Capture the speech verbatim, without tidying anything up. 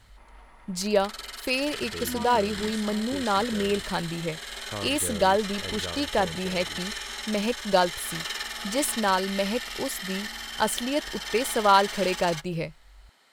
ਜੀਆ ਫਿਰ ਇੱਕ ਸੁਧਾਰੀ ਹੋਈ ਮਨੂ ਨਾਲ ਮੇਲ ਖਾਂਦੀ ਹੈ, ਇਸ ਗੱਲ ਦੀ ਪੁਸ਼ਟੀ ਕਰਦੀ ਹੈ ਕਿ ਮਹਿਕ ਗਲਤ ਸੀ, ਜਿਸ ਨਾਲ ਮਹਿਕ ਉਸ ਦੀ ਅਸਲੀਅਤ ਉੱਤੇ ਸਵਾਲ ਖੜ੍ਹੇ ਕਰਦੀ ਹੈ।